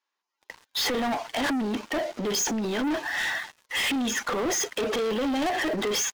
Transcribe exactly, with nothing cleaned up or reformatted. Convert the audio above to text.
Selon Hermippe de Smyrne, Philiscos était l'élève de